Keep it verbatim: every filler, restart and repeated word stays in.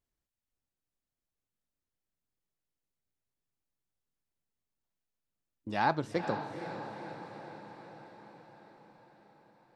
Ya, perfecto.